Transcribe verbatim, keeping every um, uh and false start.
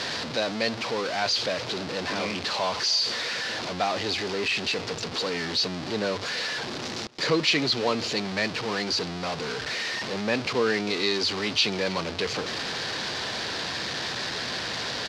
that mentor aspect and, and how he talks about his relationship with the players. And, you know, coaching's one thing, mentoring's another. And mentoring is reaching them on a different